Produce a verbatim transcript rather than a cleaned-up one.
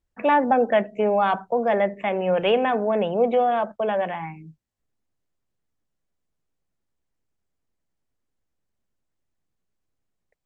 Class bunk करती हूँ? आपको गलत फहमी हो रही है, मैं वो नहीं हूँ जो आपको लग रहा है।